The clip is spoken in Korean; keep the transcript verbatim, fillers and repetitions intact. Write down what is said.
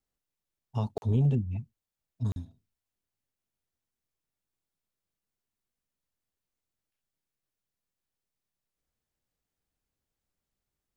아, 고민됐네. 응.